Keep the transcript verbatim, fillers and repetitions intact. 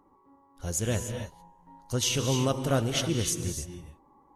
Хәзрәт, кыз чыгылнап тора, нишлибез? Диде.